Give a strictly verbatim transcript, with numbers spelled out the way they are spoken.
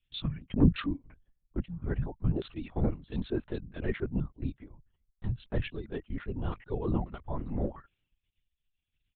Sorry to intrude, but you heard Ernest V. Holmes insisted that I should not leave you, and especially that you should not go alone upon the moor.